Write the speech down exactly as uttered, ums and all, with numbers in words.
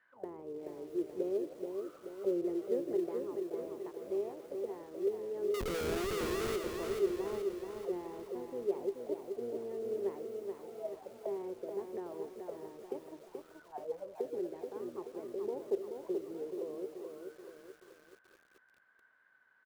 bài uh, Diệt Đế. Thì lần trước mình đã học tập đế tức là nguyên nhân của khổ niềm đau, và sau khi giải thích nguyên nhân như vậy chúng ta sẽ bắt đầu uh, kết thúc. Hôm trước mình đã có học về cái bố cục thiền diệu của